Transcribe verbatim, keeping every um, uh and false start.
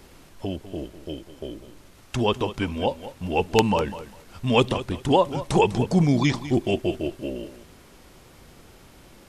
Oh, oh, oh, oh. Toi taper moi, moi pas mal. Moi taper toi, toi beaucoup mourir. Oh, oh, oh, oh, oh.